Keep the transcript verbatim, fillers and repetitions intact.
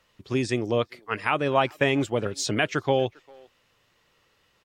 pleasing look on how they like things, whether it's symmetrical.